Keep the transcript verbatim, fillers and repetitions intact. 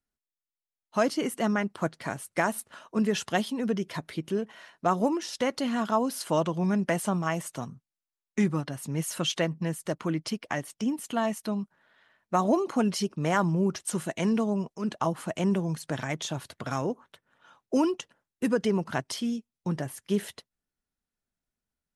Heute ist er mein Podcast-Gast und wir sprechen über die Kapitel Warum Städte Herausforderungen besser meistern, über das Missverständnis der Politik als Dienstleistung, warum Politik mehr Mut zur Veränderung und auch Veränderungsbereitschaft braucht und über Demokratie und das Gift